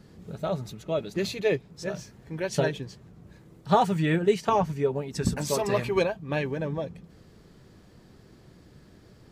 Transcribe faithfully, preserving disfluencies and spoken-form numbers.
A thousand subscribers. Yes, you do. So, yes, congratulations. So half of you, at least half of you, I want you to subscribe. And some to lucky him. winner may win a mug.